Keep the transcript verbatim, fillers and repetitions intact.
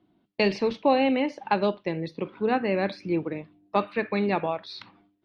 Els seus poemes adopten l'estructura de vers lliure, poc freqüent llavors.